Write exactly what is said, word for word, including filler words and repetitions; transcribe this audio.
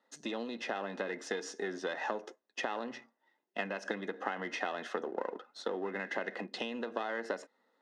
The only challenge that exists is a health challenge, and that's going to be the primary challenge for the world. So we're going to try to contain the virus. That's